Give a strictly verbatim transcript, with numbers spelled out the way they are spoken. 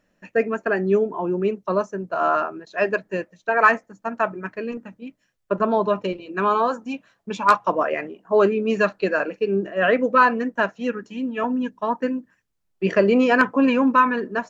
تحتاج مثلا يوم او يومين خلاص انت مش قادر تشتغل، عايز تستمتع بالمكان اللي انت فيه، فده موضوع تاني. انما انا قصدي مش عقبه، يعني هو ليه ميزه في كده، لكن عيبه بقى ان انت في روتين يومي قاتل بيخليني انا كل يوم بعمل نفس